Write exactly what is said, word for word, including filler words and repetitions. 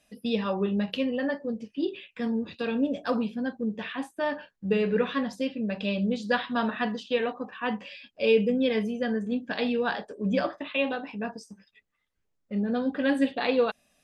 فيها والمكان اللي أنا كنت فيه كانوا محترمين أوي، فأنا كنت حاسة ب براحة نفسية في المكان، مش زحمة، ما حدش ليه علاقة بحد، آآ الدنيا لذيذة، نازلين في أي وقت، ودي أكتر حاجة بقى باحبها في السفر، إن أنا ممكن أنزل في أي وقت.